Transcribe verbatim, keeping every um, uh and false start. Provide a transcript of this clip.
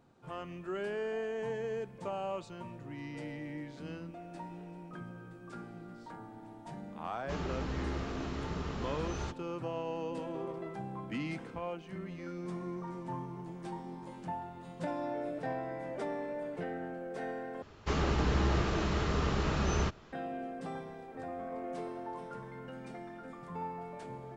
Hundred thousand reasons I love you most of all, because you're you.